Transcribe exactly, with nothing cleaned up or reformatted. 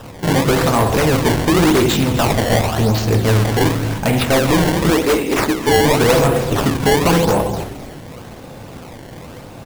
uma coisa que eu não tenho, eu tenho tudo direitinho, tá bom, com você, a gente vai desenvolver esse programa, esse protocolo.